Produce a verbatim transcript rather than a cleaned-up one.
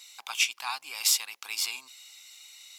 capacità di essere presenti